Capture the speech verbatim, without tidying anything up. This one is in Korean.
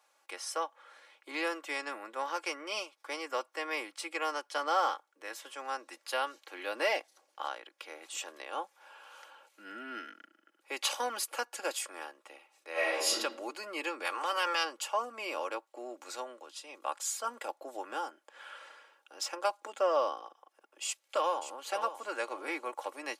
겠어? 일 년 뒤에는 운동하겠니? 괜히 너 때문에 일찍 일어났잖아. 내 소중한 늦잠 돌려내. 아, 이렇게 해주셨네요. 음, 처음 스타트가 중요한데, 네, 진짜 모든 일은 웬만하면 처음이 어렵고 무서운 거지 막상 겪어보면 생각보다 쉽다. 쉽다. 생각보다 내가 왜 이걸 겁이 냈지?